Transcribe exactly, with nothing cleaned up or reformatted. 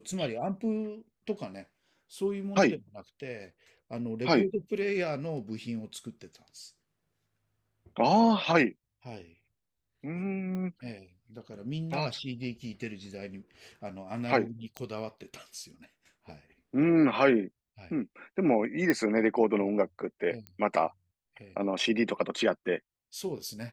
つまりアンプとかね、そういうもはい。のでもなくて、あの、レコはい。ードプレイヤーの部品を作ってたんです。ああ、はい。はい。うーん。ええ。だからみんなが あ、シーディー 聴いてる時代に、あの、アナはい。ログにこだわってたんですよね。はい。うーん、はい。はい。うん。でもいいですよね、レコードの音楽って。ええ、また、ええ。あの、シーディー とかと違って。そうですね。